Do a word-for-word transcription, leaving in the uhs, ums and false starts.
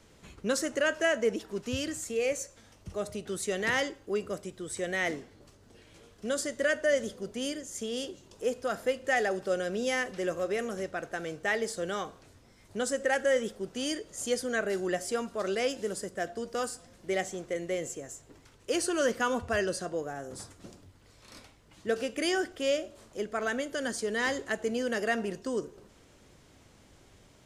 No se trata de discutir si es constitucional o inconstitucional. No se trata de discutir si esto afecta a la autonomía de los gobiernos departamentales o no. No se trata de discutir si es una regulación por ley de los estatutos de las intendencias. Eso lo dejamos para los abogados. Lo que creo es que el Parlamento Nacional ha tenido una gran virtud.